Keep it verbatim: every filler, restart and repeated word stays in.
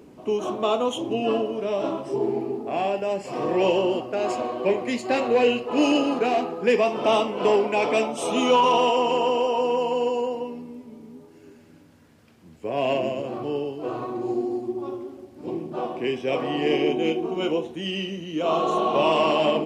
Tus manos puras, alas rotas, conquistando altura, levantando una canción. Vamos, que ya vienen nuevos días, vamos.